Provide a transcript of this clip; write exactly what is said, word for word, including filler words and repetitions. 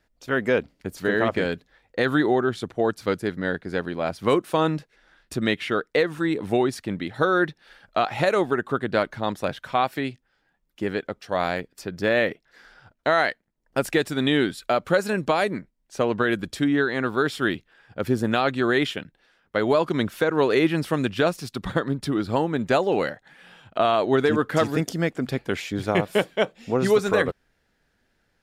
It's very good. It's very good, good. Every order supports Vote Save America's Every Last Vote Fund to make sure every voice can be heard. Uh, head over to crooked.com slash coffee. Give it a try today. All right, let's get to the news. Uh, President Biden celebrated the two-year anniversary of his inauguration by welcoming federal agents from the Justice Department to his home in Delaware, uh, where they do, recovered. Do you think you make them take their shoes off? What is he wasn't the there.